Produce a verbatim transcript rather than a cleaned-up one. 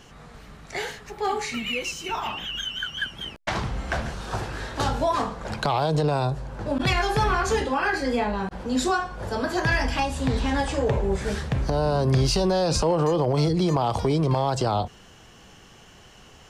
不好使，你别笑。老公，干啥去了？我们俩都分房睡多长时间了？你说怎么才能让你开心？你才能去我屋睡？嗯、呃，你现在收拾收拾东西，立马回你妈家。